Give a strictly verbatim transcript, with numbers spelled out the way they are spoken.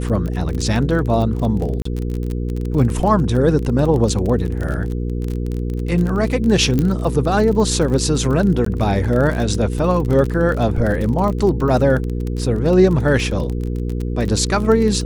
from Alexander von Humboldt, who informed her that the medal was awarded her in recognition of the valuable services rendered by her as the fellow worker of her immortal brother, Sir William Herschel, by discoveries